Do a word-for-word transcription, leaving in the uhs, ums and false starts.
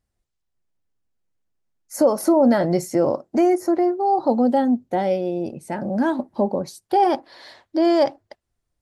そう、そうなんですよ。で、それを保護団体さんが保護して、で、